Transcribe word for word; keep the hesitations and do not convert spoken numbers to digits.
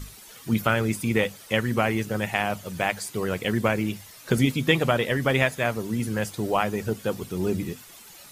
we finally see that everybody is going to have a backstory. Like everybody, because if you think about it, everybody has to have a reason as to why they hooked up with Olivia.